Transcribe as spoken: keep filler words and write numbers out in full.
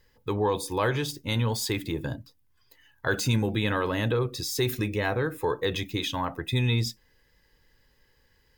the world's largest annual safety event. Our team will be in Orlando to safely gather for educational opportunities